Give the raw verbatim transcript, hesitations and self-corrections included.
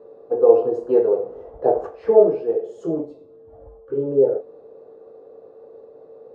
Мы должны следовать. Так в чем же суть примера?